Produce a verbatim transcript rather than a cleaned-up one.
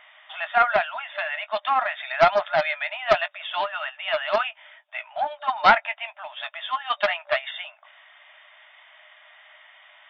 Les habla Luis Federico Torres y le damos la bienvenida al episodio del día de hoy de Mundo Marketing Plus, episodio treinta y cinco.